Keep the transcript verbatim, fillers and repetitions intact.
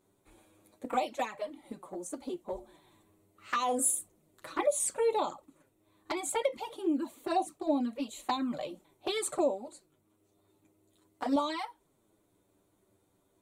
The great dragon, who calls the people, has kind of screwed up. And instead of picking the firstborn of each family, he has called a liar,